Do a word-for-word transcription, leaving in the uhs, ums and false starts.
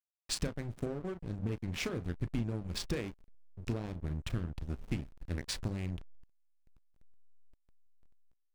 Stepping forward and making sure there could be no mistake, Gladwin turned to the thief and exclaimed,